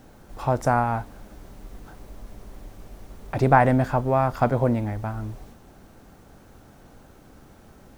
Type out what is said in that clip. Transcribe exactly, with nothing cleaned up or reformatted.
พอจะอธิบายได้ไหมครับว่าเขาเป็นคนยังไงบ้าง